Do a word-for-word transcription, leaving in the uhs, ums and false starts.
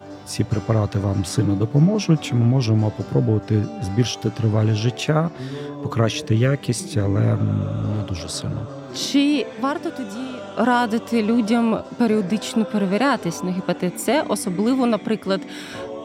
ці препарати вам сильно допоможуть, ми можемо попробувати збільшити тривалість життя, покращити якість, але не дуже сильно. Чи варто тоді радити людям періодично перевірятись на гепатит С, особливо, наприклад,